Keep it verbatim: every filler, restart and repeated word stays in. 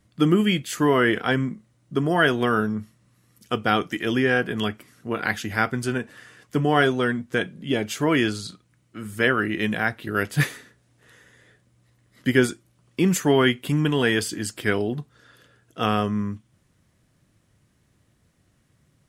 The movie Troy, I'm the more I learn about the Iliad and like what actually happens in it, the more I learned that, yeah, Troy is very inaccurate. Because in Troy, King Menelaus is killed. Um,